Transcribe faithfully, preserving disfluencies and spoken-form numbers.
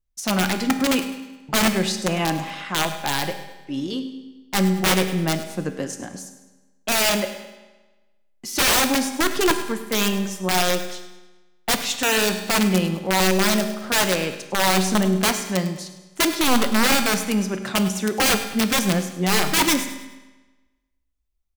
Sona, I didn't really understand how bad it would be and what it meant for the business. And so I was looking for things like extra funding or a line of credit or some investment, thinking that none of those things would come through, or new business. Yeah. Because